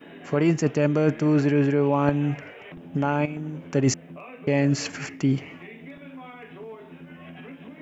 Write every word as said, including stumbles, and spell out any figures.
fourteen September two thousand one, nine thirty seconds fifty.